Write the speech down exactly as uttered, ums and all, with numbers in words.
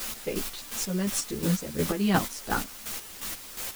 fate, so let's do as everybody else done.